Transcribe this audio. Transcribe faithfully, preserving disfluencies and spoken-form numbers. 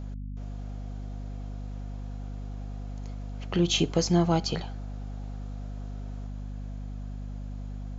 включи познаватель